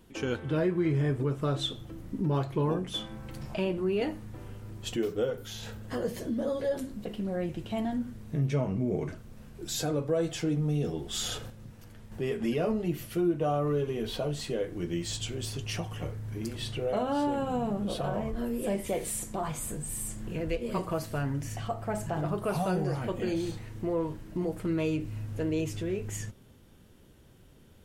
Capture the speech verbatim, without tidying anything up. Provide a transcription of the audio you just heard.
Sure. Today we have with us Mike Lawrence, Anne Weir, Stuart Burks, Alison Milden, Vicky Marie Buchanan, and John Ward. Celebratory meals. The the only food I really associate with Easter is the chocolate, the Easter eggs. Oh, and so I oh, yes. associate spices. Yeah, the yes. hot cross buns. Hot cross buns. The hot cross oh, buns right, is probably yes. more more for me than the Easter eggs.